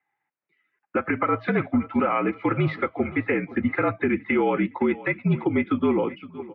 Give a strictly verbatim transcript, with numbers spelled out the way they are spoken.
La preparazione culturale fornisca competenze di carattere teorico e tecnico-metodologico.